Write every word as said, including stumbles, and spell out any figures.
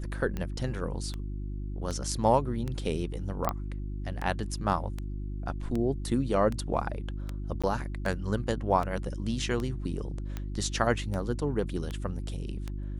The curtain of tendrils was a small green cave in the rock, and at its mouth, a pool two yards wide, a black and limpid water that leisurely wheeled, discharging a little rivulet from the cave.